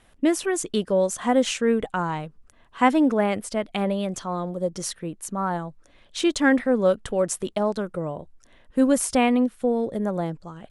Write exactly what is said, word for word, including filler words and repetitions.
Misra's Eagles had a shrewd eye. Having glanced at Annie and Tom with a discreet smile, she turned her look towards the elder girl, who was standing full in the lamplight.